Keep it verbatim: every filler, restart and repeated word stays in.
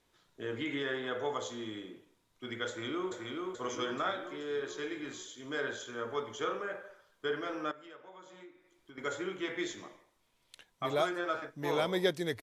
Ε, βγήκε η απόφαση του δικαστηρίου προσωρινά και σε λίγες ημέρες, από ό,τι ξέρουμε, περιμένουμε να βγει η απόφαση του δικαστηρίου και επίσημα. Μιλά... Αυτό είναι ένα θετικό... Μιλάμε για την